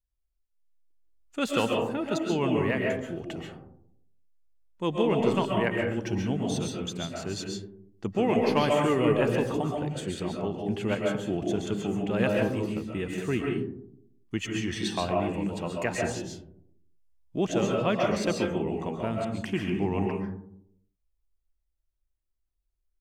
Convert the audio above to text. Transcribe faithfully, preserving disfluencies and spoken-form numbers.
First off, how does boron react with water? Well, boron does not react with water in normal circumstances. The boron trifluoride ethyl complex, for example, interacts with water to form diethyl ether B F three, which produces highly volatile gases. Water hydrates several boron compounds, including boron.